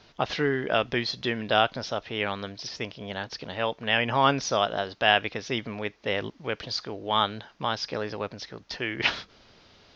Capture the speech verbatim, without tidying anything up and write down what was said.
I threw a boost of Doom and Darkness up here on them, just thinking, you know, it's going to help. Now, in hindsight, that was bad, because even with their weapon skill one, my Skelly's a weapon skill two.